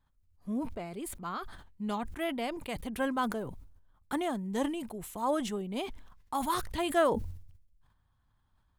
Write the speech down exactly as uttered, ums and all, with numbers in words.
હું પેરિસમાં Notre Dame કેથેડ્રલમાં ગયો અને અંદરની ગુફાઓ જોઈને અવાક થઈ ગયો.